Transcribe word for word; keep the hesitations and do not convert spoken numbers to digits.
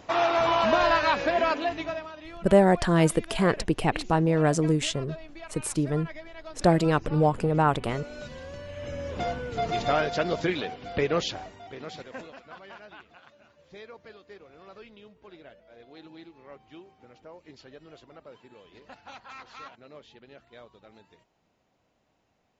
But there are ties that can't be kept by mere resolution, said Stephen, starting up and walking about again. Cero pelotero, no la doy ni un poligrán. Will, Will, Rock You, me lo he estado ensayando una semana para decirlo hoy, ¿eh? O sea, no, no, si he venido asqueado totalmente.